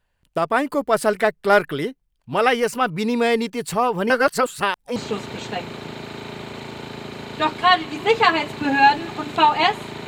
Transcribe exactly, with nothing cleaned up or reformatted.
तपाईँको पसलका क्लर्कले मलाई यसमा विनिमय नीति छ भनी Durchgrade die Sicherheitsbehörden und V S